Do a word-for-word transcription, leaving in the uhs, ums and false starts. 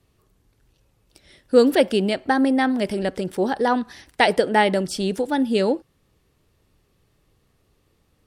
Hướng về kỷ niệm ba mươi năm ngày thành lập thành phố Hạ Long, tại tượng đài đồng chí Vũ Văn Hiếu,